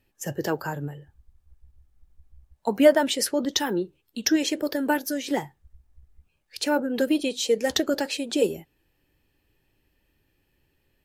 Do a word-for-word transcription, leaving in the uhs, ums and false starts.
zapytał Karmel. Obiadam się słodyczami i czuję się potem bardzo źle. Chciałabym dowiedzieć się, dlaczego tak się dzieje.